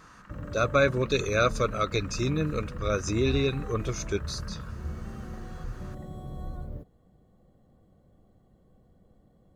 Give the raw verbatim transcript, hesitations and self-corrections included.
Dabei wurde er von Argentinien und Brasilien unterstützt.